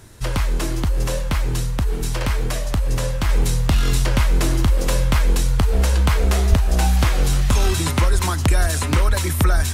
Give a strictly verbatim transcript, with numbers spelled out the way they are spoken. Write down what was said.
These brothers my guys, know that we fly.